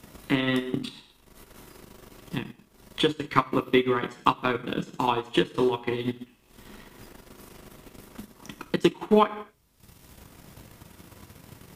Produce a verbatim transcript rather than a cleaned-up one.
and you know, just a couple of figure eights up over those eyes just to lock it in. It's a quite